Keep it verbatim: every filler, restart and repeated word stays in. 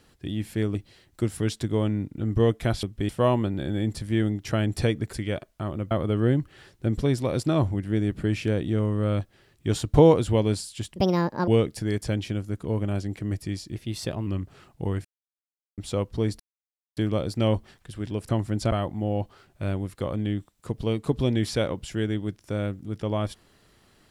that you feel good for us to go and, and broadcast be from and, and interview and try and take the to get out and about of the room, then please let us know. We'd really appreciate your uh, your support, as well as just bringing our, our work to the attention of the organising committees if you sit on them, or if so, please do let us know, because we'd love conference out more. Uh, we've got a new couple of couple of new setups really with uh, with the live.